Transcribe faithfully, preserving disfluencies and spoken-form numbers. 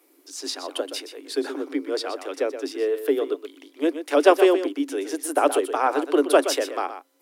只是想要赚钱而已，所以他们并没有想要调降这些费用的比例，因为调降费用比例者也是自打嘴巴，他就不能赚钱嘛。